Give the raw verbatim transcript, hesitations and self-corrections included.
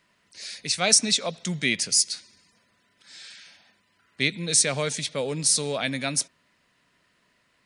Ich weiß nicht, ob du betest. Beten ist ja häufig bei uns so eine ganz